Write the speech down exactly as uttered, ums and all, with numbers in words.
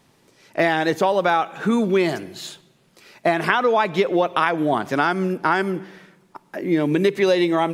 And it's all about who wins and how do I get what I want. And I'm, I'm you know, manipulating or I'm